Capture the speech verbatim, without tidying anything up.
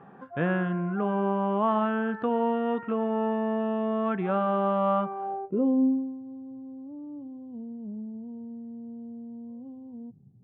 En lo alto, gloria, gloria.